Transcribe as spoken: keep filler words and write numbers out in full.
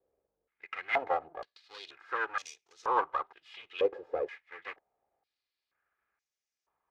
The conundrum that persuaded so many was all about the cheap exercise for